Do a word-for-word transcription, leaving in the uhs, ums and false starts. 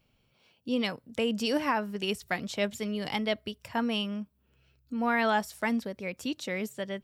you know, they do have these friendships and you end up becoming more or less friends with your teachers, that it